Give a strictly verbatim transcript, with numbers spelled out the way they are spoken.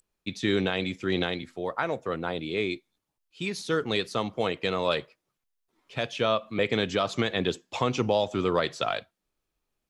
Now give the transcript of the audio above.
ninety-two, ninety-three, ninety-four. I don't throw ninety-eight. He's certainly at some point going to like catch up, make an adjustment, and just punch a ball through the right side.